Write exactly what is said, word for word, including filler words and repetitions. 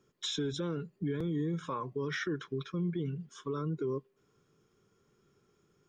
此战源于法国试图吞并弗兰德。